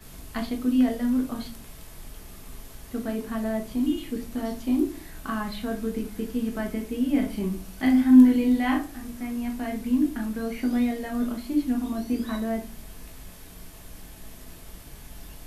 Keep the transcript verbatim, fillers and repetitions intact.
আশা করি আল্লাহর সবাই ভালো আছেন, সুস্থ আছেন আর সর্বদিক থেকে হেফাজতেই আছেন। আলহামদুলিল্লাহ, আমি তানিয়া পারভিন, আমরাও সবাই আল্লাহর অশেষ রহমতে ভালো আছি।